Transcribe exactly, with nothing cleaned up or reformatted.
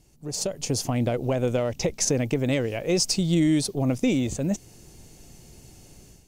researchers find out whether there are ticks in a given area is to use one of these. And this